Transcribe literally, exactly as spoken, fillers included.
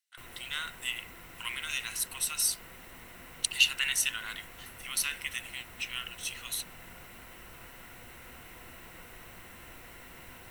rutina de, por lo menos de las cosas que ya tenés el horario. Si vos sabés que tenés que llevar a los hijos